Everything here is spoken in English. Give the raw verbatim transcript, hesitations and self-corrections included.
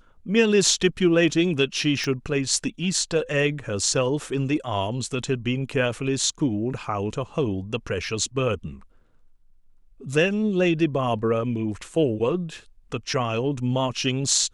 merely stipulating that she should place the Easter egg herself in the arms that had been carefully schooled how to hold the precious burden. Then Lady Barbara moved forward, the child marching